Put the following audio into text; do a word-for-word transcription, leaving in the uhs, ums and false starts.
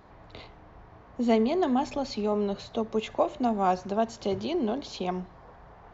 замена маслосъемных сто пучков на ваз двадцать один ноль семь